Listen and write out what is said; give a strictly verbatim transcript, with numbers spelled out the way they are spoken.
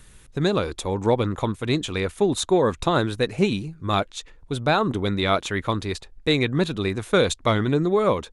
The Miller told Robin confidentially a full score of times that he, March, was bound to win the archery contest, being admittedly the first bowman in the world.